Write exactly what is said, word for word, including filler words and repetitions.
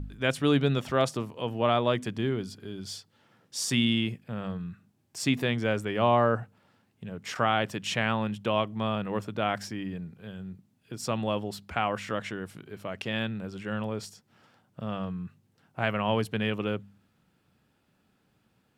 that's really been the thrust of, of what I like to do is is see um, see things as they are, you know, try to challenge dogma and orthodoxy and, and at some levels power structure if if I can as a journalist. Um, I haven't always been able to